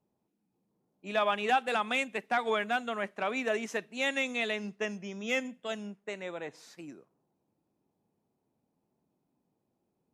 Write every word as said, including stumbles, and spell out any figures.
y la vanidad de la mente está gobernando nuestra vida, dice, tienen el entendimiento entenebrecido.